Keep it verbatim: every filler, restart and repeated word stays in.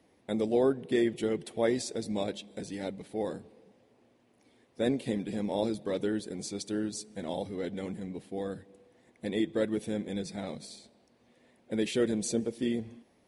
And the Lord gave Job twice as much as he had before. Then came to him all his brothers and sisters and all who had known him before, and ate bread with him in his house. And they showed him sympathy